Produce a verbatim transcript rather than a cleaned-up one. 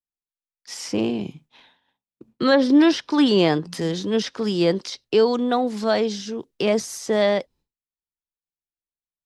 sim. Mas nos clientes, nos clientes, eu não vejo essa.